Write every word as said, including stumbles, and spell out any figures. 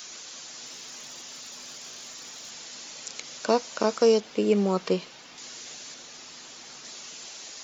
как какают бегемоты